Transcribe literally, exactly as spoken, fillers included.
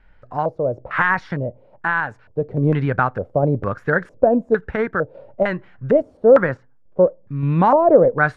also as passionate as the community about their funny books. They're expensive paper. And this service for moderate restaurants